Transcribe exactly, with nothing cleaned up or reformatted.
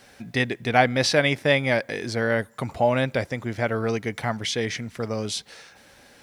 Did did I miss anything? Uh, is there a component? I think we've had a really good conversation for those